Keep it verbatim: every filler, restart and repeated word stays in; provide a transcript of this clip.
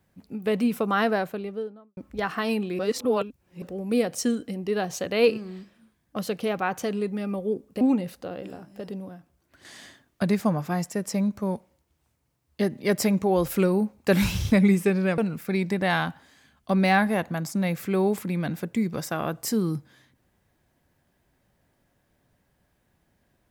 værdi for mig i hvert fald. Jeg ved, jeg har egentlig stort at bruge mere tid, end det, der er sat af. Mm. Og så kan jeg bare tage det lidt mere med ro ugen efter, eller ja, ja. hvad det nu er. Og det får mig faktisk til at tænke på, jeg, jeg tænkte på ordet flow, da du lige sagde det der. Fordi det der at mærke, at man sådan er i flow, fordi man fordyber sig, og tid